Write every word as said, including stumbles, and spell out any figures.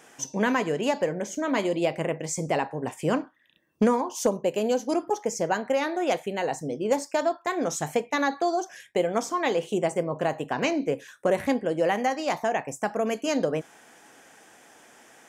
una mayoría, pero no es una mayoría que represente a la población. No, son pequeños grupos que se van creando y al final las medidas que adoptan nos afectan a todos, pero no son elegidas democráticamente. Por ejemplo, Yolanda Díaz, ahora que está prometiendo